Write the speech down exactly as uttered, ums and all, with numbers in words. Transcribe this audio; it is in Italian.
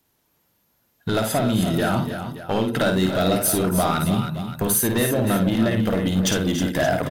La famiglia, oltre a dei palazzi urbani, possedeva una villa in provincia di Viterbo.